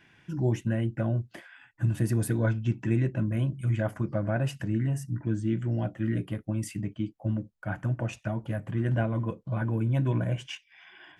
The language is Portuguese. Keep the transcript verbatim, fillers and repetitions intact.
os gostos, né? Então, eu não sei se você gosta de trilha também. Eu já fui para várias trilhas, inclusive uma trilha que é conhecida aqui como cartão postal, que é a trilha da Lago- Lagoinha do Leste.